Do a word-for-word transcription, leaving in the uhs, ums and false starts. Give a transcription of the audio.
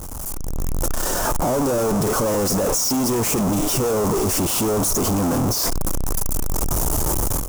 Argo declares that Caesar should be killed if he shields the humans.